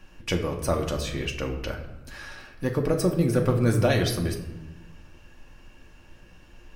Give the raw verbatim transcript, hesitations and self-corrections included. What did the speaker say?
czego cały czas się jeszcze uczę. Jako pracownik zapewne zdajesz sobie